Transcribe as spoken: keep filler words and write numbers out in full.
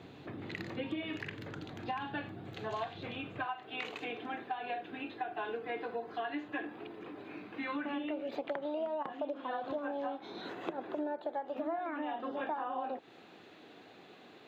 देखिए, जहाँ तक नवाज शरीफ साहब के स्टेटमेंट का या ट्वीट का ताल्लुक है तो वो खालिस्तान प्योर ही आपको दिखा रही हूँ, आपको ना छोटा दिख रहा है।